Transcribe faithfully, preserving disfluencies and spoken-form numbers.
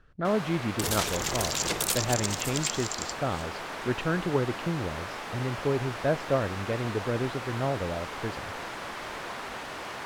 Now Ujiji did not go far, but having changed his disguise, returned to where the king was, and employed his best art in getting the brothers of Rinaldo out of prison.